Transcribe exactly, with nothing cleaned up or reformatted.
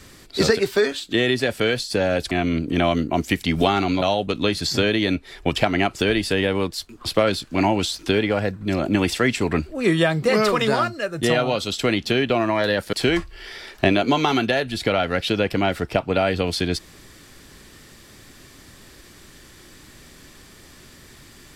So is that your first? Yeah, it is our first. Uh, it's, um, you know, I'm I'm fifty-one. I'm not old, but Lisa's thirty, and well, coming up thirty. So yeah, well, it's, I suppose when I was thirty, I had nearly, nearly three children. Well, you're young, Dad. Well twenty-one done. At the time. Yeah, I was. I was twenty-two. Don and I had our first two, and uh, my mum and dad just got over. Actually, they came over for a couple of days. Obviously, just.